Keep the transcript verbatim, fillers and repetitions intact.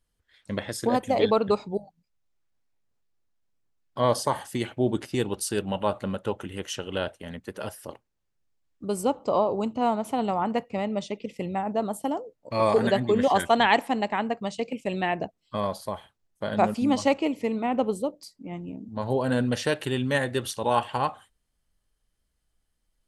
يعني بحس الأكل وهتلاقي برضو بيأثر. حبوب. آه صح، في حبوب كثير بتصير مرات لما تاكل هيك شغلات، يعني بتتأثر. بالظبط اه. وانت مثلا لو عندك كمان مشاكل في المعدة مثلا، آه فوق أنا ده عندي كله اصلا انا مشاكل. عارفة انك عندك مشاكل في المعدة. آه صح، فإنه ففي الم- مشاكل في المعدة بالظبط يعني. ما هو أنا المشاكل المعدة بصراحة